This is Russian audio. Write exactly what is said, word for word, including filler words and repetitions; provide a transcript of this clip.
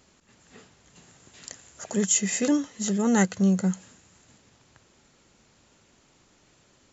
включи фильм зеленая книга